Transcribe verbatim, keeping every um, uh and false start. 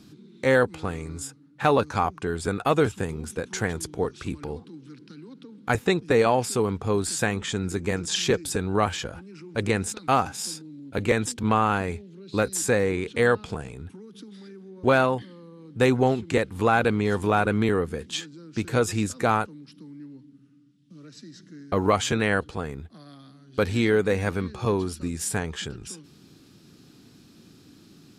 airplanes, helicopters, and other things that transport people. I think they also impose sanctions against ships in Russia, against us, against my, let's say, airplane. Well, they won't get Vladimir Vladimirovich because he's got a Russian airplane. But here they have imposed these sanctions.